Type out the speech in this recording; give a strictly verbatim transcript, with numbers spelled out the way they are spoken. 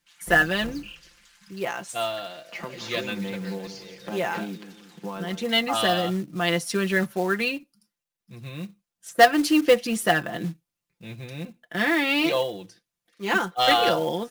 Seven? Yes. Uh, Trump's yeah, name was yeah. nineteen ninety-seven uh, minus two hundred forty. Mm-hmm. seventeen fifty-seven. Mm-hmm. All right. Pretty old. Yeah. Pretty uh, old.